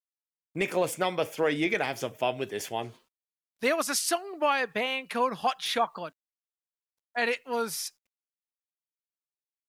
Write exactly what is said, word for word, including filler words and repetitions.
Nicholas, number three, you're going to have some fun with this one. There was a song by a band called Hot Chocolate, and it was